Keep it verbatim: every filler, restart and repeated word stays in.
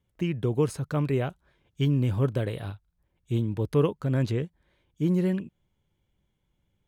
ᱞᱟᱹᱠᱛᱤ ᱰᱚᱜᱚᱨ ᱥᱟᱠᱟᱢ ᱨᱮᱭᱟᱜ ᱤᱧ ᱱᱮᱦᱚᱨ ᱫᱟᱲᱮᱭᱟᱜᱼᱟ ᱾ ᱤᱧ ᱵᱚᱛᱚᱨᱚᱜ ᱠᱟᱱᱟ ᱡᱮ ᱤᱧᱨᱮᱱ